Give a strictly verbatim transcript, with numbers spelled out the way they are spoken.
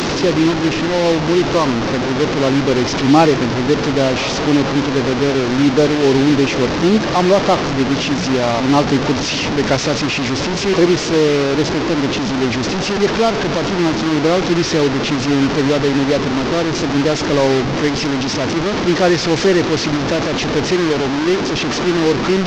Din optzeci și nouă au murit oameni pentru dreptul la liberă exprimare, pentru dreptul de a-și spune punctul de vedere liber, oriunde și oricând. Am luat act de decizia Înaltei Curți de Casație și Justiție. Trebuie să respectăm deciziile justiției. E clar că Partidul Național Liberal trebuie să ia o decizie în perioada imediat următoare, să gândească la o proiecție legislativă prin care să ofere posibilitatea cetățenilor României să-și exprime oricând